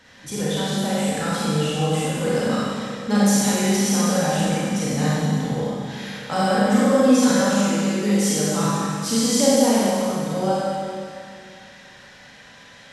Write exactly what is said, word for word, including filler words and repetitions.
基本上是在学钢琴的时候学会的嘛，那其他乐器相对来说就会简单很多。呃，如果你想要学一个乐器的话，其实现在有很多